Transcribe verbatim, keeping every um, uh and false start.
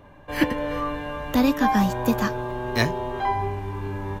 誰かが言ってた。え？